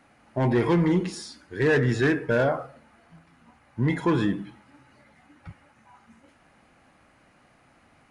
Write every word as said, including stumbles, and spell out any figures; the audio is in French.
En des remixes réalisés par Microzip.